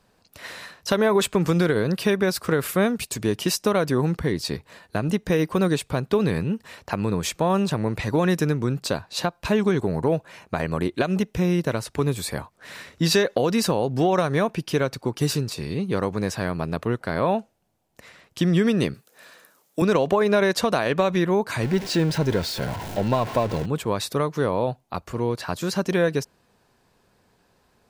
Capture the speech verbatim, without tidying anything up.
참여하고 싶은 분들은 케이비에스 쿨 에프엠, 비투비의 키스더라디오 홈페이지 람디페이 코너 게시판 또는 단문 오십 원, 장문 백 원이 드는 문자 샵 팔구일공으로 말머리 람디페이 달아서 보내주세요. 이제 어디서 무얼 하며 비키라 듣고 계신지 여러분의 사연 만나볼까요? 김유미님, 오늘 어버이날에 첫 알바비로 갈비찜 사드렸어요. 엄마 아빠 너무 좋아하시더라고요. 앞으로 자주 사드려야겠어요.